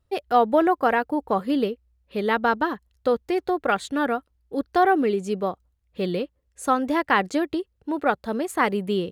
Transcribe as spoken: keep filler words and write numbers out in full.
ଏ ଅବୋଲକରାକୁ କହିଲେ, ହେଲା ବାବା, ତୋତେ ତୋ ପ୍ରଶ୍ନର ଉତ୍ତର ମିଳିଯିବ, ହେଲେ ସନ୍ଧ୍ୟା କାର୍ଯ୍ୟଟି ମୁଁ ପ୍ରଥମେ ସାରିଦିଏ ।